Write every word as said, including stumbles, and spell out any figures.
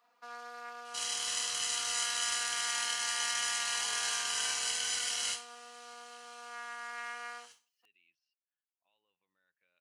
cities all over America